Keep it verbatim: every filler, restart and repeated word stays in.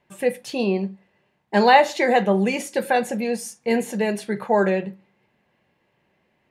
fifteen, and last year had the least defensive use incidents recorded